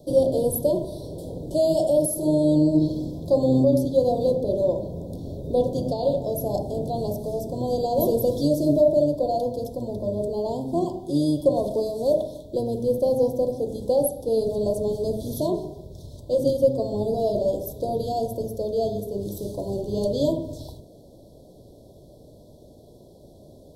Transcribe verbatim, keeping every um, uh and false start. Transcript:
Este, que es un como un bolsillo doble pero vertical, o sea, entran las cosas como de lado. Desde aquí usé un papel decorado que es como color naranja y como pueden ver le metí estas dos tarjetitas que me las mandó Kisa. Ese dice como algo de la historia, esta historia, y este dice como el día a día.